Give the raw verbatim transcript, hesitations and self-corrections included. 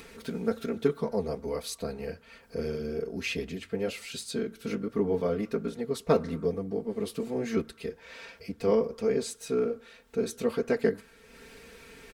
na którym tylko ona była w stanie usiedzieć, ponieważ wszyscy, którzy by próbowali, to by z niego spadli, bo ono było po prostu wąziutkie. I to, to, jest, to jest trochę tak jak